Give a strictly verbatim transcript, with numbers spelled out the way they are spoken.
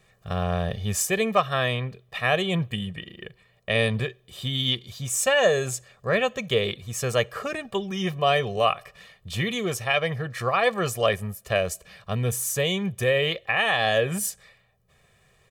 Uh, he's sitting behind Patty and B B, and he he says, right at the gate, he says, "I couldn't believe my luck. Judy was having her driver's license test on the same day as..."